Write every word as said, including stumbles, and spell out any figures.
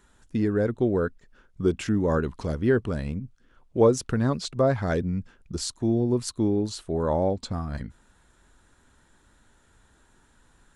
theoretical work, The True Art of Clavier Playing, was pronounced by Haydn the school of schools for all time.